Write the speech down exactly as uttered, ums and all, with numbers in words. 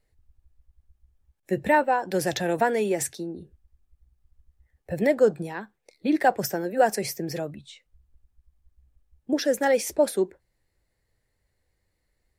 Wyprawa do zaczarowanej jaskini. Pewnego dnia Lilka postanowiła coś z tym zrobić. Muszę znaleźć sposób,